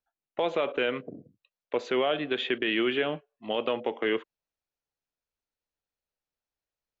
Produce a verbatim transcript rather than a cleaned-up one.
"Poza tym posyłali do siebie Józię, młodą pokojówkę